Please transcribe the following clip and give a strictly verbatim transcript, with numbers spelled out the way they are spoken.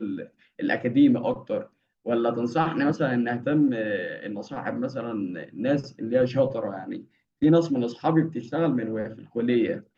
الاكاديمي اكتر، ولا تنصحني مثلا ان اهتم آه، ان اصاحب مثلا ناس اللي هي شاطره؟ يعني في ناس من اصحابي بتشتغل من وهي في الكليه،